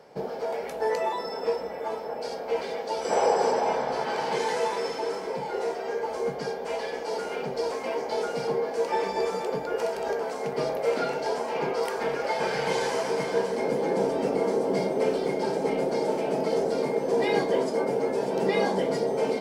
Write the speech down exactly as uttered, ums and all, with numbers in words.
Nailed it! Nailed it!